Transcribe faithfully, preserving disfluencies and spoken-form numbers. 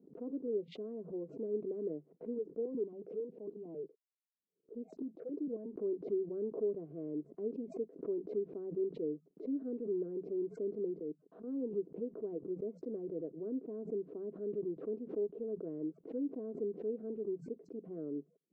probably of Shire horse named Mammoth, who was born in eighteen forty-eight. He stood twenty-one point two one quarter hands, eighty-six point two five inches, two hundred nineteen centimeters, high, and his peak weight was estimated at one thousand five hundred twenty-four kilograms, three thousand three hundred sixty pounds.